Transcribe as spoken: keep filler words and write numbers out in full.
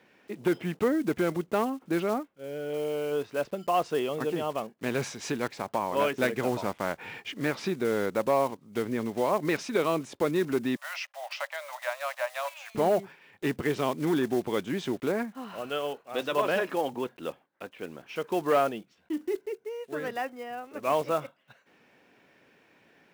Depuis peu? Depuis un bout de temps, déjà? Euh, c'est la semaine passée, on les okay. a mis en vente. Mais là, c'est, c'est là que ça part, oui, la, la grosse affaire. Merci de, d'abord de venir nous voir. Merci de rendre disponible des bûches pour chacun de nos gagnants-gagnantes du pont. Et présente-nous les beaux produits, s'il vous plaît. On a, Mais d'abord, celle qu'on goûte, là, actuellement. Choco Brownies. Ça oui. fait la mienne. C'est bon, ça?